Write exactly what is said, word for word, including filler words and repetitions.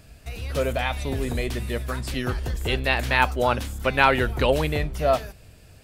could have absolutely made the difference here in that map one. But now you're going into